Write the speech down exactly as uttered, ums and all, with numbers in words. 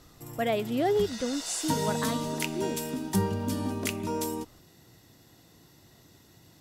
but I really don't see what I could do.